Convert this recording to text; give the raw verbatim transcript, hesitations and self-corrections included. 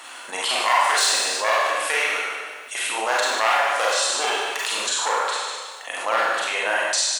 And the king offers him his love and favor if he will let him ride with us to live at the king's court and learn to be a knight.